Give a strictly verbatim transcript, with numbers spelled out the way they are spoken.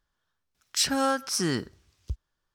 车子